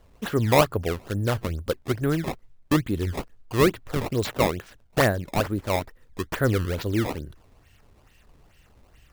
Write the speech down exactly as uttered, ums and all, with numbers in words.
He's remarkable for nothing but ignorance, impudence, great personal strength, and, as we thought, determined resolution.